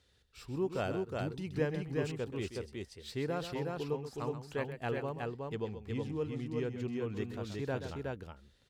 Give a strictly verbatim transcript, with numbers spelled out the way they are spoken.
সুরকার দুটি গ্র্যামি পুরস্কার পেয়েছেন, সেরা সেরা সাউন্ডট্র্যাক অ্যালবাম এবং ভিজুয়াল মিডিয়ার জন্য লেখা সেরা সেরা গান।